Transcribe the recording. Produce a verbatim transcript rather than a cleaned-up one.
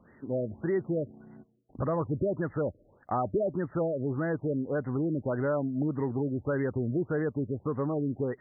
встрече, потому что пятница, а пятница, вы знаете, это время, когда мы друг другу советуем. Вы советуете что-то новенькое.